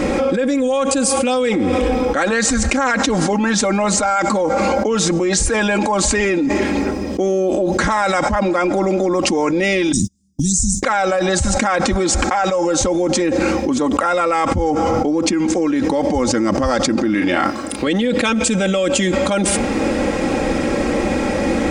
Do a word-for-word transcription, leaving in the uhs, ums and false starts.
Living waters flowing. Ngalesi sikhathi uvuma izono zakho uzibuyisele enkosini ukhala phambi kaNkulunkulu uthi wonile. Lesisikala lesisikhathi kwisiqalo kwesokuthi uzoqala lapho ukuthi imfula igobhoze ngaphakathi empilweni yakho. When you come to the Lord, you conf